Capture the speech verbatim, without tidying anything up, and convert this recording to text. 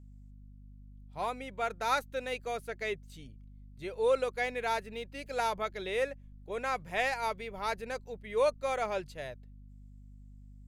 हम ई बर्दाश्त नहि कऽ सकैत छी जे ओ लोकनि राजनीतिक लाभक लेल कोना भय आ विभाजनक उपयोग कऽ रहल छथि।